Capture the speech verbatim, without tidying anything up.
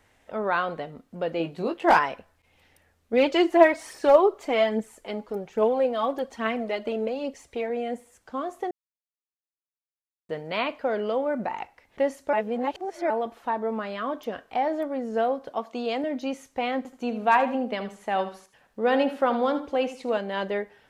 around them, but they do try. Rigids are so tense and controlling all the time that they may experience constant the neck or lower back. This may develop fibromyalgia as a result of the energy spent dividing themselves, running from one place to another,